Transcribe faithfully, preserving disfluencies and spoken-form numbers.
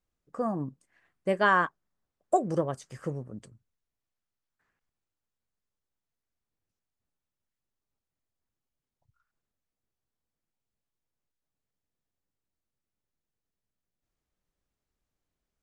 그럼 내가 꼭 물어봐 줄게, 그 부분도.